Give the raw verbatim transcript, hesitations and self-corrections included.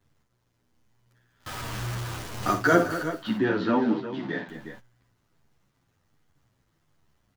А как тебя зовут тебя?